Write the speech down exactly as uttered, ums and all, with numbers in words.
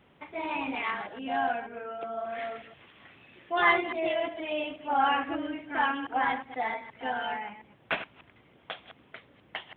Send out your rules. One, two, three, four, who's from what's the score?